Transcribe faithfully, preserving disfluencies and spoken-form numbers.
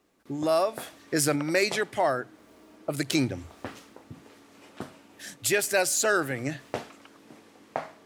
Love is a major part of the kingdom. Just as serving